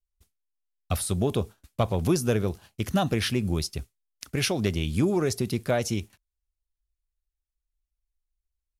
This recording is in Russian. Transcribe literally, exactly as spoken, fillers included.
А в субботу папа выздоровел, и к нам пришли гости. Пришел дядя Юра с тетей Катей.